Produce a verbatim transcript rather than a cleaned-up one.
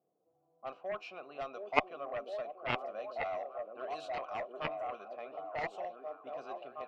Unfortunately, on the popular website Craft of Exile, there is no outcome for the tank proposal because it can hit